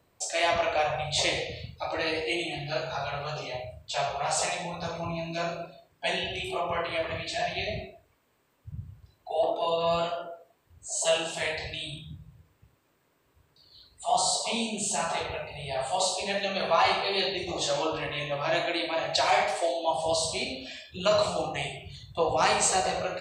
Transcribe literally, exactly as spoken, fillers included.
કયા પ્રકારની છે આપણે એની અંદર આગળ વધીએ. ચાલો રાસાયણિક ગુણધર્મોની અંદર પહેલી પ્રોપર્ટી આપણે વિચારીએ કોપર સલ્ફેટની ફોસ્ફીન સાથે પ્રક્રિયા. ફોસ્ફીન એટલે મેં વાય કહી દીધું છે ઓલરેડી, એટલે મારે ઘડી મારે ચાર્ટ ફોર્મમાં ફોસ્ફીન લખવું નહીં, તો વાય સાથે